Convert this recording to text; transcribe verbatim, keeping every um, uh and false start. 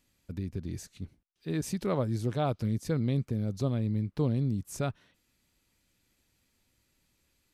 dei tedeschi. E si trova dislocato inizialmente nella zona di Mentone e Nizza,